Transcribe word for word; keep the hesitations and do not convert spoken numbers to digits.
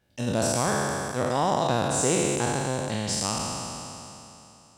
in the start, they're all about safe and small.